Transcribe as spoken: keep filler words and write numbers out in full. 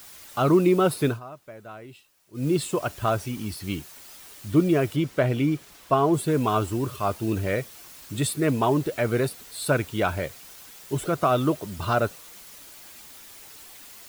अरुणिमा सिन्हा पैदाइश उन्नीस सौ अट्ठासी ईस्वी, दुनिया की पहली पाँव से माजूर खातून है जिसने माउंट एवरेस्ट सर किया है। उसका ताल्लुक भारत